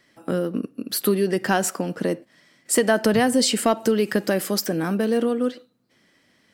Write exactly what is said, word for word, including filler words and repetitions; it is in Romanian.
studiu de caz concret, se datorează și faptului că tu ai fost în ambele roluri?